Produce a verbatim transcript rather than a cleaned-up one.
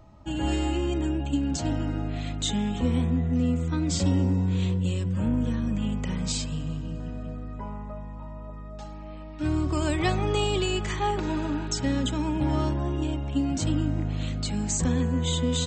能平静，只愿你放心，也不要你担心。如果让你离开我，假装我也平静，就算是